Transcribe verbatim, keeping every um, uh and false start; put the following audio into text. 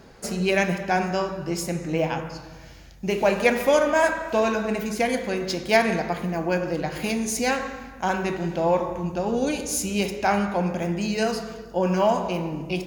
siguieran estando desempleados. De cualquier forma, todos los beneficiarios pueden chequear en la página web de la agencia ande punto org punto uy si están comprendidos o no en este